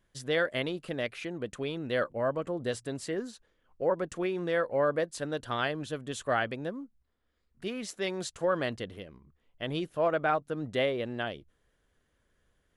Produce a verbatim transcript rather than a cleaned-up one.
Is there any connection between their orbital distances or between their orbits and the times of describing them? These things tormented him, and he thought about them day and night.